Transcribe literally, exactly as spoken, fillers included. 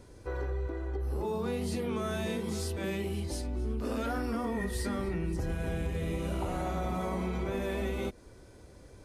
Always in my space, but I know someday